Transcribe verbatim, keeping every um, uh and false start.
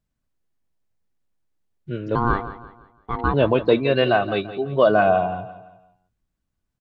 Ừ, đúng rồi. Nhờ máy tính cho nên là mình cũng gọi là